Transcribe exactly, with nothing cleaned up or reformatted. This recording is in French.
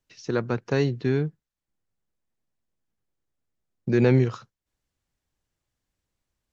C'est la bataille de, de Namur.